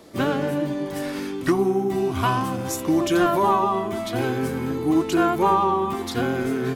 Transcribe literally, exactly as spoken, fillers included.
Du hast gute Worte, gute Worte,